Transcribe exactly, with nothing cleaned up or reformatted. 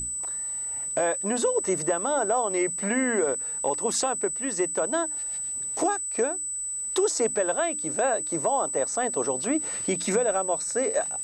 Euh, nous autres, évidemment, là, on est plus... Euh, on trouve ça un peu plus étonnant, quoique tous ces pèlerins qui, veulent, qui vont en Terre Sainte aujourd'hui et qui veulent ramorcer,